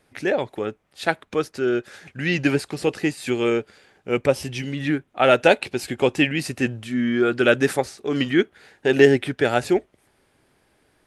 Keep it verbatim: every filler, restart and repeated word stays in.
clair, quoi. Chaque poste, euh, lui, il devait se concentrer sur euh, euh, passer du milieu à l'attaque, parce que quand t'es lui, c'était du, euh, de la défense au milieu, les récupérations.